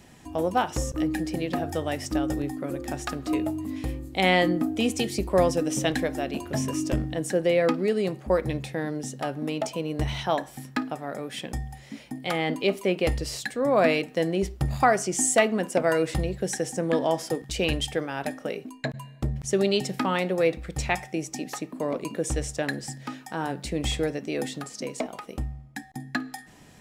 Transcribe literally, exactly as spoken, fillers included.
all of us and continue to have the lifestyle that we've grown accustomed to. And these deep sea corals are the center of that ecosystem, and so they are really important in terms of maintaining the health of our ocean. And if they get destroyed, then these parts, these segments of our ocean ecosystem will also change dramatically. So we need to find a way to protect these deep sea coral ecosystems uh, to ensure that the ocean stays healthy.